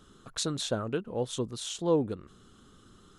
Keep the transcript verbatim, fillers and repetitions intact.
Oxen sounded also the slogan.